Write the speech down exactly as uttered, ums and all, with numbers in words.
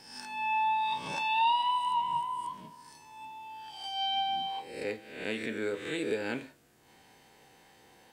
Okay, now you can do a free bend.